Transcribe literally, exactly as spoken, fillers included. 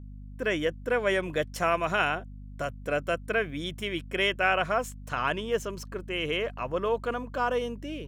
यत्र यत्र वयं गच्छामः तत्र तत्र वीथिविक्रेतारः स्थानीयसंस्कृतेः अवलोकनं कारयन्ति।